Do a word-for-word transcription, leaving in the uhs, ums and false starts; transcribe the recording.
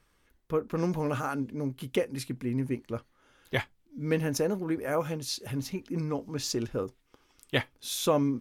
på, på nogle punkter har han nogle gigantiske blindevinkler. Ja. Men hans andet problem er jo hans, hans helt enorme selvhad. Ja. Som